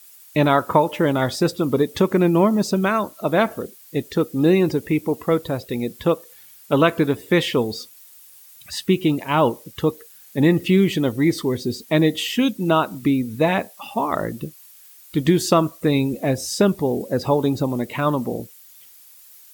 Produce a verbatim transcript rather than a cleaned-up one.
in our culture, in our system, but it took an enormous amount of effort. It took millions of people protesting. It took elected officials speaking out. It took an infusion of resources, and it should not be that hard to do something as simple as holding someone accountable